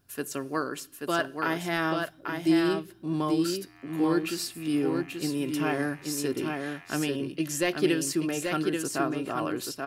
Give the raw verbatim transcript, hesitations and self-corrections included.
fits are worse, fits but are worse. I have but I the have most the gorgeous view gorgeous in the entire in city. The entire I mean, city. executives I mean, who make executives hundreds of thousands of dollars